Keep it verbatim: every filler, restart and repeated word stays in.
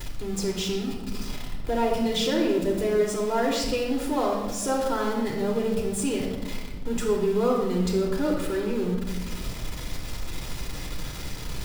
answered she. "But I can assure you that there is a large skein of wool, so fine that nobody can see it, which will be woven into a coat for you."